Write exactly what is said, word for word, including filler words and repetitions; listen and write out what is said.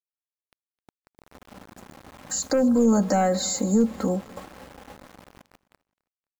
Что было дальше? ютуб